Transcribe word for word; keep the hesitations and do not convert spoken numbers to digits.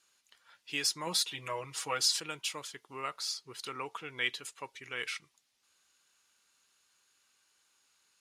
He is mostly known for his philanthropic works with the local native population.